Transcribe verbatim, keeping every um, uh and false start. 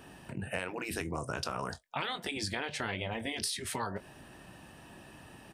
And, and what do you think about that, Tyler? I don't think he's going to try again. I think it's too far.